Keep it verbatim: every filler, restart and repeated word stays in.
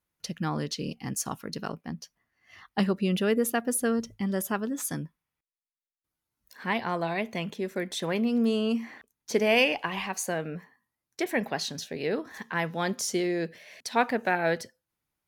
technology, and software development. I hope you enjoyed this episode, and let's have a listen. Hi, Alar. Thank you for joining me. Today, I have some different questions for you. I want to talk about